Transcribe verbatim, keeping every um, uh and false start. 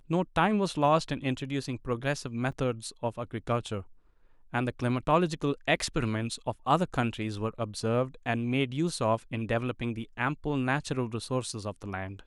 No time was lost in introducing progressive methods of agriculture, and the climatological experiments of other countries were observed and made use of in developing the ample natural resources of the land.